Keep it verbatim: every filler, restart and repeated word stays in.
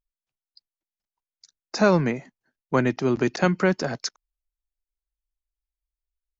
Tell me when it will be temperate at